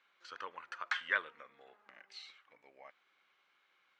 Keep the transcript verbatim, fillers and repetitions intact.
because I don't want to touch yellow no more. It's got the white.